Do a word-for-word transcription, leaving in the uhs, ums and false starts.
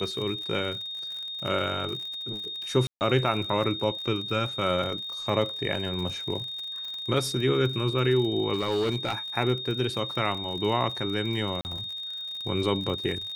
بس قلت آه، آه، شفت قريت عن حوار البابل ده فخرجت يعني من المشروع. بس دي وجهة نظري، ولو انت حابب تدرس اكتر عن الموضوع كلمني و... ونظبط يعني.